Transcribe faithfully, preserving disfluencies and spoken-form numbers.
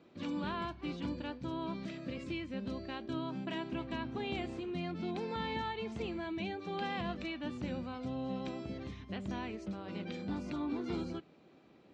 De um lápis, de um trator, precisa educador pra trocar conhecimento. O maior ensinamento é a vida, seu valor. Dessa história nós somos os